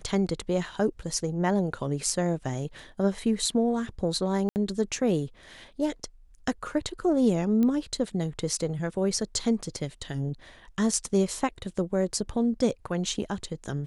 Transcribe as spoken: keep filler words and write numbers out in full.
tended to be a hopelessly melancholy survey of a few small apples lying under the tree, yet a critical ear might have noticed in her voice a tentative tone as to the effect of the words upon Dick when she uttered them.